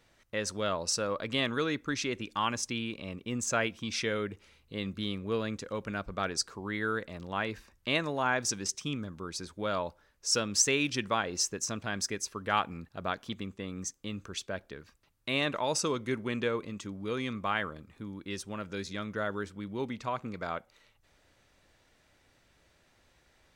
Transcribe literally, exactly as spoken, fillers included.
as well. So again, really appreciate the honesty and insight he showed in being willing to open up about his career and life and the lives of his team members as well. Some sage advice that sometimes gets forgotten about keeping things in perspective. And also a good window into William Byron, who is one of those young drivers we will be talking about